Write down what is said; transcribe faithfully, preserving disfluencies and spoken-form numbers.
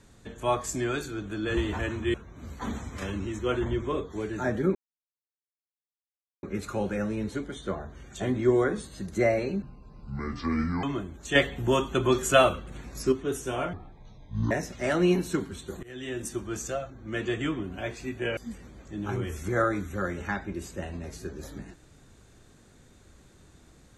Fox News with the Larry Henry, and he's got a new book. What is it? I do. It's called Alien Superstar. Check. And yours today. Check both the books out. Superstar. Yes, Alien Superstar. Alien Superstar, Metahuman. Actually, they're in a I'm way. I'm very, very happy to stand next to this man.